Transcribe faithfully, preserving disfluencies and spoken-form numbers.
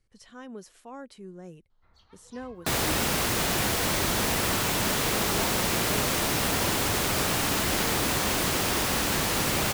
The time was far too late. The snow was...